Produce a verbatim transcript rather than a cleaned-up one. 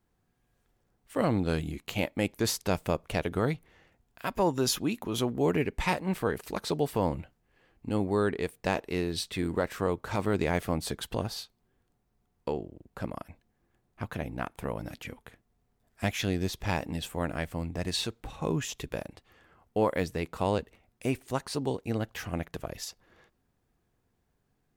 From the You Can't Make This Stuff Up category, Apple this week was awarded a patent for a flexible phone. No word if that is to retro cover the iPhone six Plus. Oh, come on. How could I not throw in that joke? Actually, this patent is for an iPhone that is supposed to bend, or as they call it, a flexible electronic device.